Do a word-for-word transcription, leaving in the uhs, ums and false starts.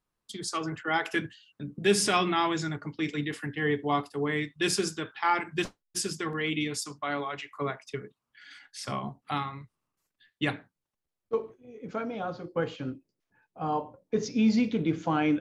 two cells interacted, and this cell now is in a completely different area, it walked away. This is the pattern, this, this is the radius of biological activity. So um, yeah. So if I may ask a question, uh, it's easy to define